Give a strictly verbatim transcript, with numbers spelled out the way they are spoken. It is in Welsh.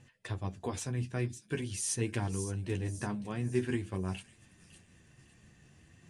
Cafodd gwasanaethau brys eu galw yn dilyn damwain ddifrifol ar